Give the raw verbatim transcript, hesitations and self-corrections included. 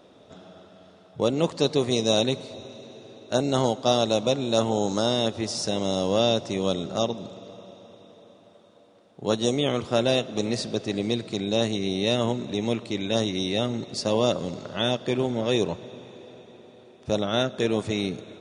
والنكتة في ذلك أنه قال بل له ما في السماوات والأرض، وجميع الخلائق بالنسبة لملك الله إياهم لملك الله إياهم سواء عاقل وغيره، فالعاقل في